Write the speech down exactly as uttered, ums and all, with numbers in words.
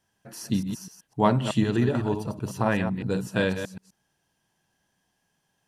seats, one cheerleader holds up a sign that says